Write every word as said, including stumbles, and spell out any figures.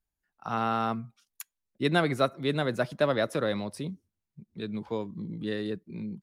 A jedna vec, jedna vec zachytáva viacero emócií. Jednoducho je, je